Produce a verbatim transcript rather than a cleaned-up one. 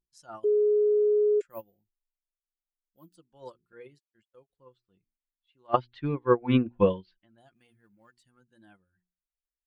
Sal troubled. Once a bullet grazed her so closely, she lost two of her wing quills, and that made her more timid than ever.